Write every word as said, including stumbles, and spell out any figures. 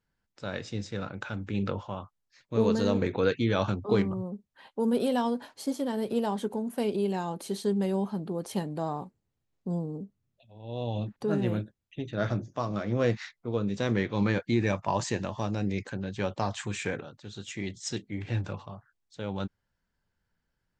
在新西兰看病的话，因为我知道我们美国的医疗很贵嘛。嗯，我们医疗，新西兰的医疗是公费医疗，其实没有很多钱的。嗯，哦，那你对。们听起来很棒啊！因为如果你在美国没有医疗保险的话，那你可能就要大出血了，就是去一次医院的话。所以我们